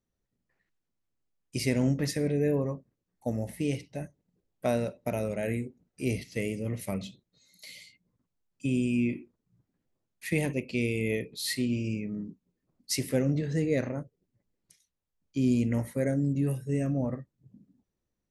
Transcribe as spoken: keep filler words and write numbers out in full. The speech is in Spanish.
Hicieron un pesebre de oro como fiesta para, para adorar í- este ídolo falso. Y fíjate que si, si fuera un dios de guerra y no fuera un dios de amor,